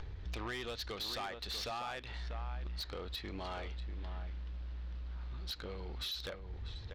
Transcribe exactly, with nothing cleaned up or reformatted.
Three, let's go Three, side, let's to go side. side to side. Let's go to my, let's go to my, let's go step, step.